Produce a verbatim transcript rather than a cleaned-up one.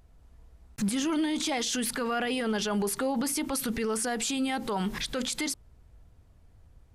В дежурную часть Шуйского района Жамбылской области поступило сообщение о том, что в четыре